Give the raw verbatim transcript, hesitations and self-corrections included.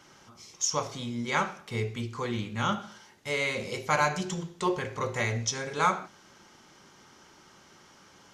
sua figlia, che è piccolina, e, e farà di tutto per proteggerla.